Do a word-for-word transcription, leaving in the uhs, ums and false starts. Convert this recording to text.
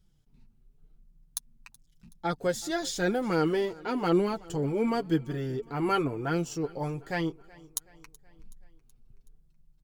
Akwasi ahyɛ ne maame ama no atɔ nwoma bebree ama no nanso ɔnkan.